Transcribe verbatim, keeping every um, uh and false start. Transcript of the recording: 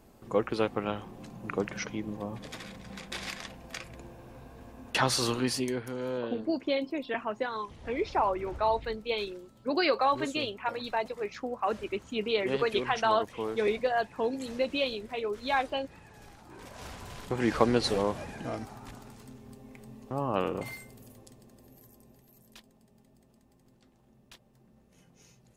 Gold gesagt, weil er in Gold geschrieben war. Ich hasse so riesige Höhen. 恐怖片确实好像很少有高分电影，如果有高分电影，他们一般就会出好几个系列。如果你看到有一个同名的电影，它有一二三。Ich hoffe, die kommen jetzt auch. Nein. Ah,